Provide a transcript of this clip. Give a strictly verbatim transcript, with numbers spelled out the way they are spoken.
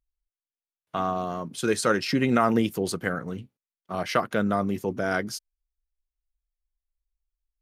Um, so they started shooting non-lethals, apparently. Uh, shotgun non-lethal bags.